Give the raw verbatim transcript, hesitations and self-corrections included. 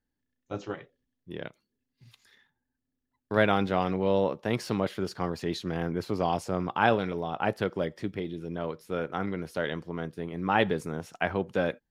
That's right. Yeah. Right on, John. Well, thanks so much for this conversation, man. This was awesome. I learned a lot. I took like two pages of notes that I'm going to start implementing in my business. I hope that